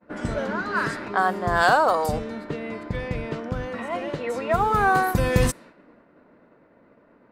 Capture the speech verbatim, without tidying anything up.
I know. And here we are.